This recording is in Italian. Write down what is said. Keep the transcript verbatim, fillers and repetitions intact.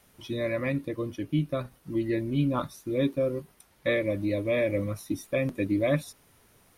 Originariamente concepita, Wilhelmina Slater era di avere un assistente diverso